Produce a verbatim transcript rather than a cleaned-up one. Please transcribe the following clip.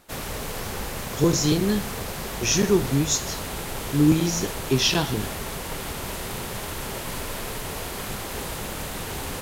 Rosine, Jules-Auguste, Louise et Charles.